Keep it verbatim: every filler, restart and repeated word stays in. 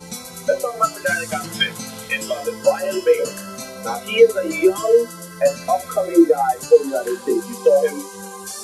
That's all up and down the country. It's by the Brian Bailey. Now he is a young and upcoming guy for the United States. You saw him